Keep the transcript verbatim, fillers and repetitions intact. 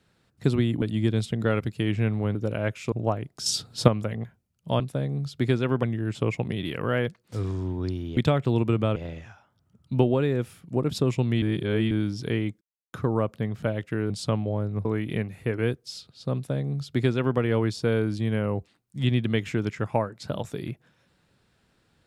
Because we you get instant gratification when that actually likes something on things, because everybody your social media, right? Oh, yeah. We talked a little bit about yeah. it. But what if what if social media is a corrupting factor and someone really inhibits some things? Because everybody always says, you know, you need to make sure that your heart's healthy.